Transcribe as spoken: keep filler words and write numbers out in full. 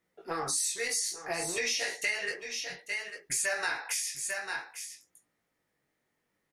En Suisse, à Neuchâtel, Neuchâtel, Xamax, Xamax.